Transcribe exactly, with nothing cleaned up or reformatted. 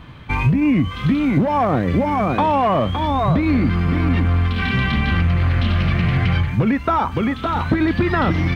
D, D, Y, Y, R, R, D, D. Balita, Balita, Pilipinas.